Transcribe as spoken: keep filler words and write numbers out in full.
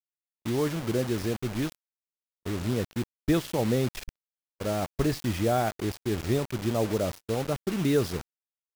E hoje um grande exemplo disso, eu vim aqui pessoalmente para prestigiar esse evento de inauguração da Frimeza,